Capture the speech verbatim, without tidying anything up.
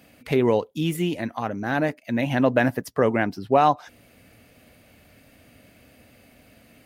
payroll easy and automatic, and they handle benefits programs as well.